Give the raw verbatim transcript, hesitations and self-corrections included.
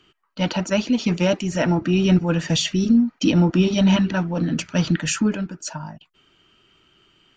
Der tatsächliche Wert dieser Immobilien wurde verschwiegen, die Immobilienhändler wurden entsprechend geschult und bezahlt.